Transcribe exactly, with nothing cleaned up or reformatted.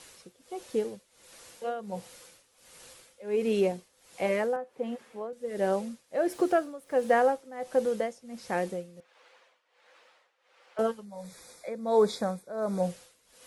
O que que é aquilo? Amo. Eu iria. Ela tem vozeirão. Eu escuto as músicas dela na época do Destiny Child ainda. Amo. Emotions, amo.